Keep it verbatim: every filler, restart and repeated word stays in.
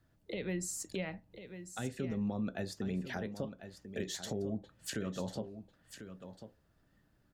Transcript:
It was, yeah, it was... I feel yeah. the mum is the main character, the is the main but it's character, told through a daughter. Through a daughter.